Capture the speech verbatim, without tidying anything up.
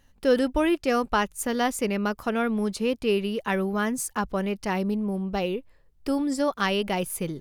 তদুপৰি তেওঁ পাঠশালা চিনেমাখনৰ মুঝে তেৰী আৰু ওৱান্স আপন এ টাইম ইন মুম্বাইৰ তুম জো আয়ে গাইছিল।